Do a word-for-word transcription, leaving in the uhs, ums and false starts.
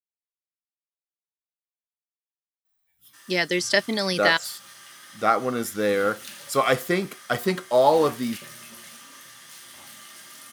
Yeah, there's definitely That's, that. That one is there. So I think I think all of these